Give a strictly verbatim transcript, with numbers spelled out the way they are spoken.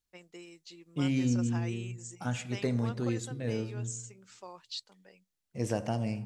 depender de manter suas E raízes. acho que tem Tem uma muito isso coisa meio mesmo. assim forte também. Exatamente.